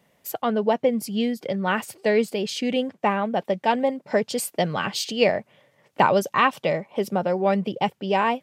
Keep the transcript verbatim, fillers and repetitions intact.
on the weapons used in last Thursday's shooting found that the gunman purchased them last year. That was after his mother warned the F B I